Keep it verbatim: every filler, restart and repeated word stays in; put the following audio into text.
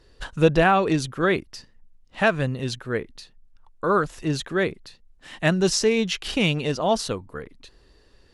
The Tao is great, heaven is great, earth is great, and the sage king is also great.